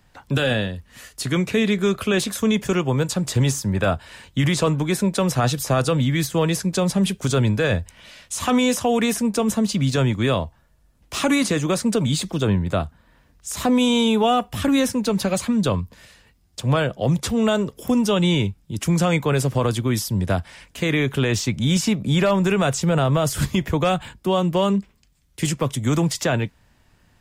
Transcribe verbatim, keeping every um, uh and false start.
네, 지금 K리그 클래식 순위표를 보면 참 재밌습니다. 일 위 전북이 승점 사십사 점, 이 위 수원이 승점 삼십구 점인데 삼 위 서울이 승점 삼십이 점이고요. 팔 위 제주가 승점 이십구 점입니다. 삼 위와 팔 위의 승점 차가 삼 점. 정말 엄청난 혼전이 중상위권에서 벌어지고 있습니다. K리그 클래식 이십이 라운드를 마치면 아마 순위표가 또 한 번 뒤죽박죽 요동치지 않을